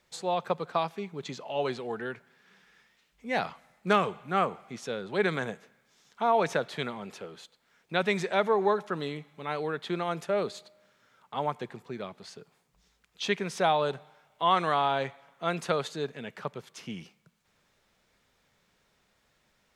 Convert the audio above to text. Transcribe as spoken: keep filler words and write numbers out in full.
Slaw a cup of coffee, which he's always ordered. Yeah, no, no, he says. Wait a minute. I always have tuna on toast. Nothing's ever worked for me when I order tuna on toast. I want the complete opposite. Chicken salad, on rye, untoasted, and a cup of tea.